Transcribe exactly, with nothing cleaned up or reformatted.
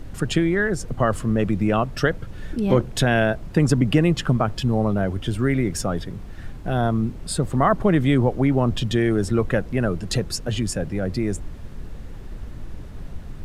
for two years, apart from maybe the odd trip. Yeah. But uh, things are beginning to come back to normal now, which is really exciting. Um, so from our point of view, what we want to do is look at, you know, the tips, as you said, the ideas.